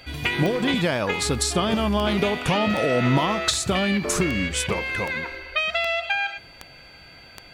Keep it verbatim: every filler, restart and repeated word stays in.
More details at stein online dot com or mark stein cruise dot com.